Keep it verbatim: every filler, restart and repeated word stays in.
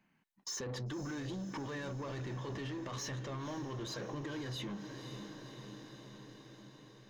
Cette double vie pourrait avoir été protégée par certains membres de sa congrégation.